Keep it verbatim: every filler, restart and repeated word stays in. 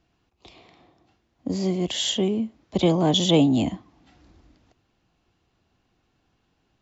заверши приложение